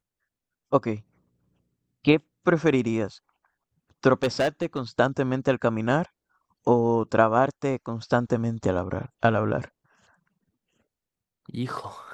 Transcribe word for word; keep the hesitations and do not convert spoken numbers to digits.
Ok, ¿qué preferirías? ¿Tropezarte constantemente al caminar o trabarte constantemente al hablar? Al hablar. Hijo.